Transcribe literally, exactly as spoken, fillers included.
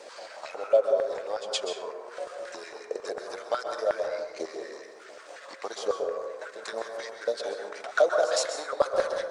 a lo largo de lo ancho de, de nuestra patria y, que, y por eso tenemos esperanza de que a una vez